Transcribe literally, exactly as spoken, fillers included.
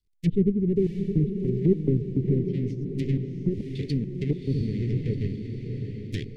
Which I think is another good thing because he's